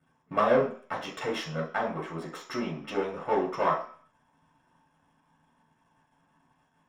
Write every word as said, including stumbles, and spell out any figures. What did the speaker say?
My own agitation and anguish was extreme during the whole trial.